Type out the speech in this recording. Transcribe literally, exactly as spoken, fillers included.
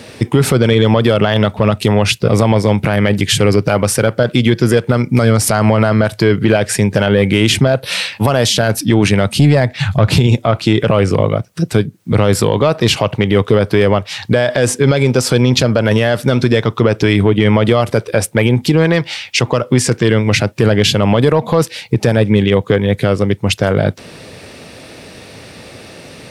Külföldön élő magyar lánynak van, aki most az Amazon Prime egyik sorozatában szerepel, így őt azért nem nagyon számolnám, mert ő világszinten eléggé ismert. Van egy srác, Józsinak hívják, aki, aki rajzolgat. Tehát, hogy rajzolgat, és hat millió követője van. De ez ő megint az, hogy nincsen benne nyelv, nem tudják a követői, hogy ő magyar, tehát ezt megint kilőném, és akkor visszatérünk most hát ténylegesen a magyarokhoz. Itt egy millió környéke az, amit most el lehet